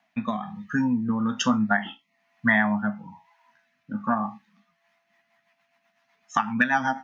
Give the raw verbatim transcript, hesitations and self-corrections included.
ก่อนเพิ่งโดนรถชนไปแมวครับผมแล้วก็ฝังไปแล้วครับ